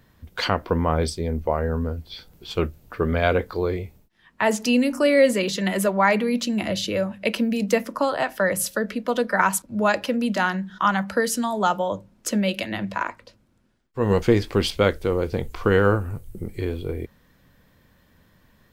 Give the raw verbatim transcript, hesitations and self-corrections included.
compromise the environment so dramatically. As denuclearization is a wide-reaching issue, it can be difficult at first for people to grasp what can be done on a personal level to make an impact. From a faith perspective, I think prayer is a